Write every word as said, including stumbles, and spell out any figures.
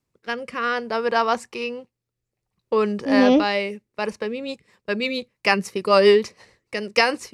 rankam, damit da was ging. Und äh, Mhm. bei, war das bei Mimi? Bei Mimi ganz viel Gold. Ganz, ganz